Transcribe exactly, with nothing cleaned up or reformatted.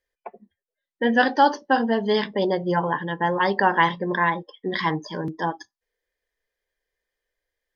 Myfyrdod byrfyfyr beunyddiol ar nofelau gorau'r Gymraeg yn nhrefn teilyngdod.